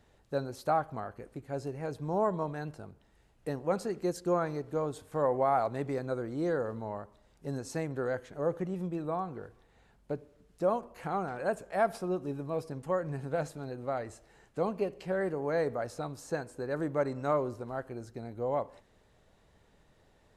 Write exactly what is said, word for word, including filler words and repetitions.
than the stock market because it has more momentum. And once it gets going, it goes for a while, maybe another year or more, in the same direction, or it could even be longer. But don't count on it. That's absolutely the most important investment advice. Don't get carried away by some sense that everybody knows the market is going to go up.